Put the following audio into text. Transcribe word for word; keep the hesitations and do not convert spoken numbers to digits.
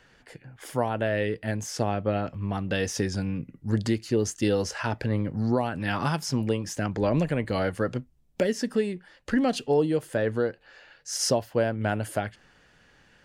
Friday and Cyber Monday season ridiculous deals happening right now. I have some links down below. I'm not going to go over it, but basically pretty much all your favorite software manufacturers